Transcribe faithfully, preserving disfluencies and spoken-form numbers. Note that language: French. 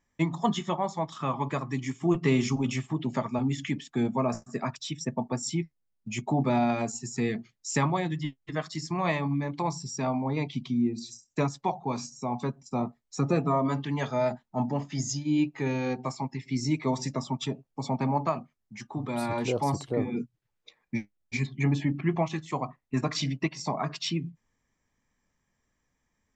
Une grande différence entre regarder du foot et jouer du foot ou faire de la muscu, parce que voilà, c'est actif, c'est pas passif. Du coup, bah, c'est, c'est, c'est un moyen de divertissement et en même temps, c'est c'est un moyen qui, qui, c'est un sport, quoi. Ça, en fait, ça, ça t'aide à maintenir euh, un bon physique, euh, ta santé physique et aussi ta santé, ta santé mentale. Du coup, C'est bah, je clair, c'est pense clair. que je, je me suis plus penché sur les activités qui sont actives.